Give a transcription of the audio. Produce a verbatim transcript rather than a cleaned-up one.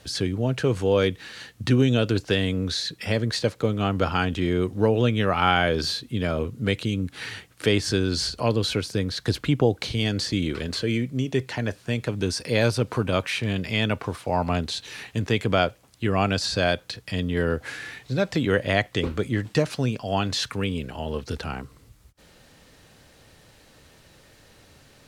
So you want to avoid doing other things, having stuff going on behind you, rolling your eyes, you know, making faces, all those sorts of things, because people can see you. And so you need to kind of think of this as a production and a performance, and think about you're on a set and you're, it's not that you're acting, but you're definitely on screen all of the time.